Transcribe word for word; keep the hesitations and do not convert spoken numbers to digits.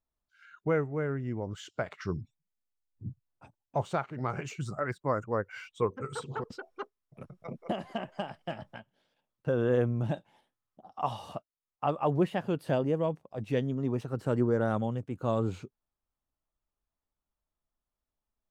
Where where are you on the spectrum? Oh, sacking managers, that is, by the way. Sorry. um, oh, I, I wish I could tell you, Rob. I genuinely wish I could tell you where I am on it, because